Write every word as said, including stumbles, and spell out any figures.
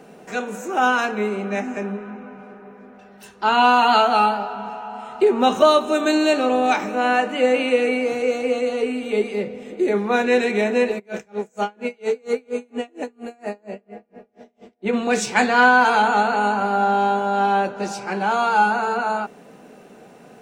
خلصانين اهل آه يما خوف من الروح غادي يما نلقى نلقى خلصانين يما شحنات شحنات